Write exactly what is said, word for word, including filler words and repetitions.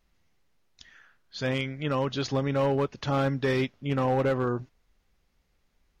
saying, you know, just let me know what the time, date, you know, whatever